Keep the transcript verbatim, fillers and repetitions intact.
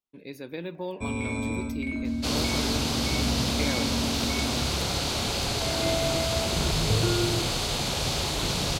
is available on longevity in North America.